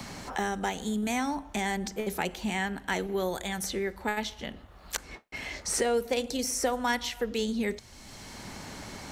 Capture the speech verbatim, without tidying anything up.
uh, by email, and if I can, I will answer your question. So thank you so much for being here.